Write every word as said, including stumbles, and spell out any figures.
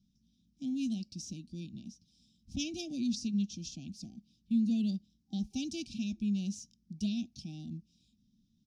And we like to say greatness. Find out what your signature strengths are. You can go to authentic happiness dot com